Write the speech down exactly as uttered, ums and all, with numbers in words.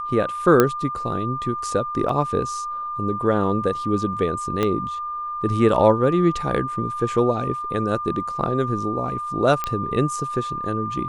He at first declined to accept the office on the ground that he was advanced in age, that he had already retired from official life, and that the decline of his life left him insufficient energy